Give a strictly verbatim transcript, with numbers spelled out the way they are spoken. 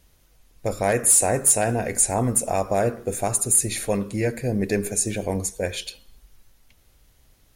Bereits seit seiner Examensarbeit befasste sich von Gierke mit dem Versicherungsrecht.